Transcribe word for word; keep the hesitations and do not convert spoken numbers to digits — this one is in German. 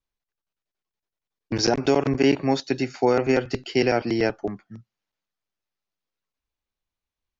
Im Sanddornweg musste die Feuerwehr die Keller leer pumpen.